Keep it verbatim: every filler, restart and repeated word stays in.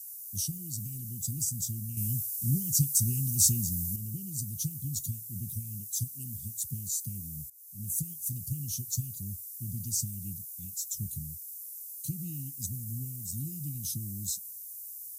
The show is available to listen to now and right up to the end of the season, when the winners of the Champions Cup will be crowned at Tottenham Hotspur Stadium, and the fight for the Premiership title will be decided at Twickenham. Q B E is one of the world's leading insurers